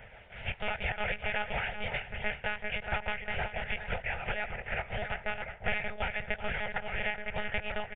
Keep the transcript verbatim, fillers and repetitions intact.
Igualmente con el conseguido